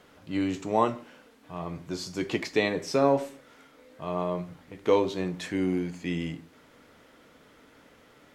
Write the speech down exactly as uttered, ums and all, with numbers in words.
used one. Um, this is the kickstand itself. Um, it goes into the